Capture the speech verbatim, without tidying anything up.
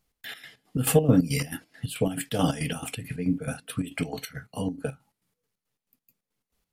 The following year, his wife died after giving birth to his daughter Olga.